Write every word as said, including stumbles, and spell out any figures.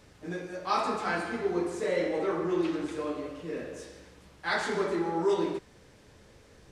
And then oftentimes people would say, well, they're really resilient kids. Actually, what they were really